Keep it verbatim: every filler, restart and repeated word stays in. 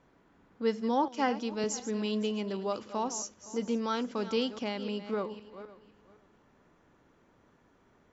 With more caregivers remaining in the workforce, the demand for daycare may grow.